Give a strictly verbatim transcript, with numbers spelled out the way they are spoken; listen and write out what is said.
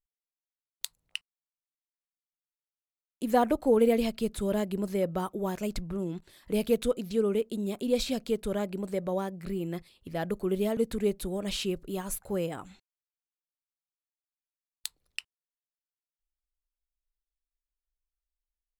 Ithandũkũ rĩrĩa rĩhakĩtwo rangi mũthemba wa light blue rĩhakĩtwo ithiũrũrĩ inya iria cihakĩtwo rangi mũthemba wa green, ithandũkũ rĩrĩa rĩturĩtwo na shape ya square.